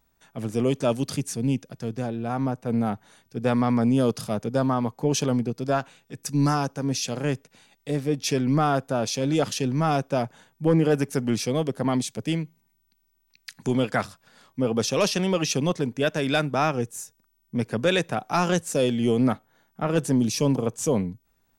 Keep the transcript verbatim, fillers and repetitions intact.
אבל זה לא התלהבות חיצונית, אתה יודע למה אתה נע, אתה יודע מה מניע אותך, אתה יודע מה המקור של המידות, אתה יודע את מה אתה משרת, עבד של מה אתה, שליח של מה אתה, בואו נראה את זה קצת בלשונו, בכמה משפטים, והוא אומר כך, הוא אומר, בשלוש שנים הראשונות לנטיית האילן בארץ, מקבל את הארץ העליונה, הארץ זה מלשון רצון,